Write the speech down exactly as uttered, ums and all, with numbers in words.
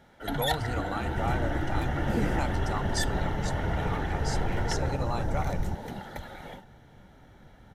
Your goal is to hit a line drive every time. You don't have to tell them to swing up or swing down, how to swing. So hit a line drive.